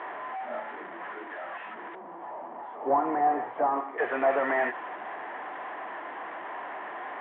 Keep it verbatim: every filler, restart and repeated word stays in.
One man's junk is another man's